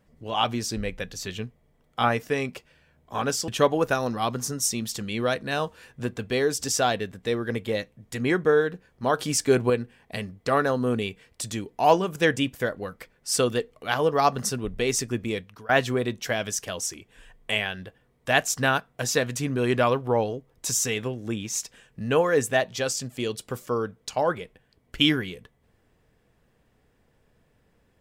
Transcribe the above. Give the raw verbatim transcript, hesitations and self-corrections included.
will obviously make that decision. I think, honestly, the trouble with Allen Robinson seems to me right now that the Bears decided that they were going to get Damiere Byrd, Marquise Goodwin, and Darnell Mooney to do all of their deep threat work so that Allen Robinson would basically be a graduated Travis Kelce. And that's not a seventeen million dollars role, to say the least, nor is that Justin Fields' preferred target, period.